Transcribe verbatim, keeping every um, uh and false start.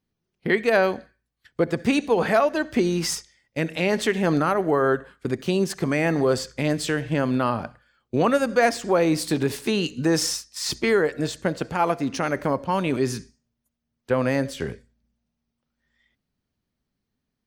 Here you go. But the people held their peace and answered him not a word, for the king's command was, answer him not. One of the best ways to defeat this spirit and this principality trying to come upon you is don't answer it.